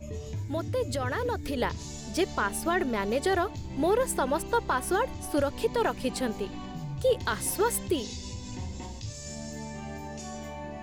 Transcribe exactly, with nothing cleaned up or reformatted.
ମୋତେ ଜଣା ନଥିଲା ଯେ ପାସୱାର୍ଡ ମ୍ୟାନେଜର ମୋର ସମସ୍ତ ପାସୱାର୍ଡ ସୁରକ୍ଷିତ ରଖିଛନ୍ତି। କି ଆଶ୍ୱସ୍ତି!